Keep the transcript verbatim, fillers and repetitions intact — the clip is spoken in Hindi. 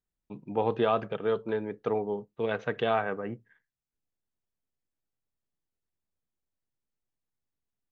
बहुत याद कर रहे हो अपने मित्रों को, तो ऐसा क्या है भाई?